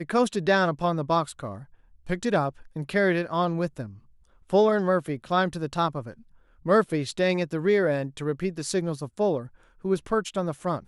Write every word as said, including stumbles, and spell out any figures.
They coasted down upon the boxcar, picked it up, and carried it on with them. Fuller and Murphy climbed to the top of it, Murphy staying at the rear end to repeat the signals of Fuller, who was perched on the front.